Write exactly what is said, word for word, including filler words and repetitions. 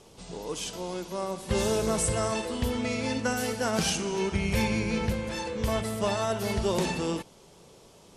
Hoje va la slantu min dai dashuri ma falun do